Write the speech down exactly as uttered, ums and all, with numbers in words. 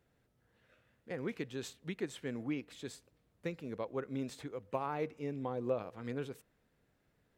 Man, we could just, we could spend weeks just thinking about what it means to abide in my love. I mean, there's a